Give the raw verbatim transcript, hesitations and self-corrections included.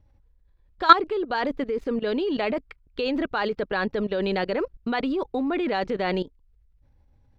కార్గిల్ భారతదేశంలోని లడఖ్ కేంద్రపాలిత ప్రాంతంలోని నగరం మరియు ఉమ్మడి రాజధాని.